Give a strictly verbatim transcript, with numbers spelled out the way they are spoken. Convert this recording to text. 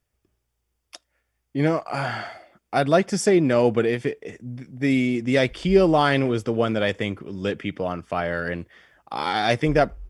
You know, uh, I'd like to say no, but if it the the IKEA line was the one that I think lit people on fire, and I I think that